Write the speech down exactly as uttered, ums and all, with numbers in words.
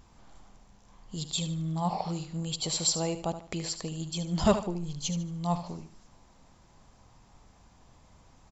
иди нахуй вместе со своей подпиской иди нахуй иди нахуй